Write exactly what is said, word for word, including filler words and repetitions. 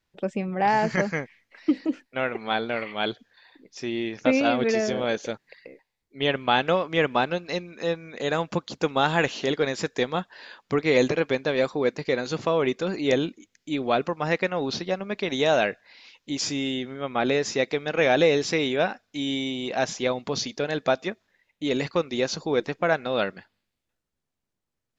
otro sin brazo. Normal, normal. Sí, pasaba Sí, muchísimo pero eso. Mi hermano, mi hermano en- en- en- era un poquito más argel con ese tema, porque él de repente había juguetes que eran sus favoritos y él igual por más de que no use ya no me quería dar. Y si mi mamá le decía que me regale, él se iba y hacía un pocito en el patio y él escondía sus juguetes para no darme.